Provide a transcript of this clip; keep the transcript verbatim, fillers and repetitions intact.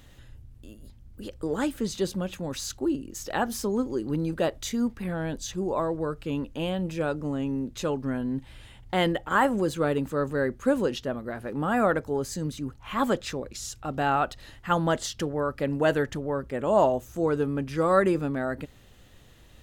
life is just much more squeezed. Absolutely. When you've got two parents who are working and juggling children. And I was writing for a very privileged demographic. My article assumes you have a choice about how much to work and whether to work at all. For the majority of Americans,